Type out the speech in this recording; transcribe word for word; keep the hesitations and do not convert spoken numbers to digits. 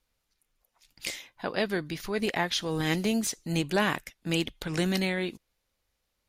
However, before the actual landings, "Niblack" made preliminary